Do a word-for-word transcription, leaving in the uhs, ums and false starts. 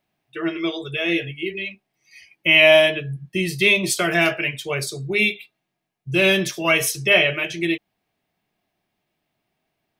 during the middle of the day in the evening. And these dings start happening twice a week, then twice a day. Imagine getting